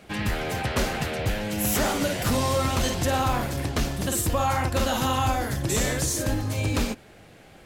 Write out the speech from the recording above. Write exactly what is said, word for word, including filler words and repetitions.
From the core of the dark to the spark of the heart, there's a need.